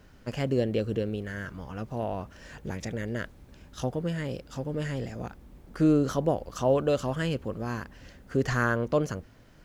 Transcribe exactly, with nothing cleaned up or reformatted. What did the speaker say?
มาแค่เดือนเดียวคือเดือนมีนาหมอแล้วพอหลังจากนั้นน่ะเขาก็ไม่ให้เขาก็ไม่ให้แล้วอะคือเขาบอกเขาโดยเขาให้เหตุผลว่าคือทางต้นสัง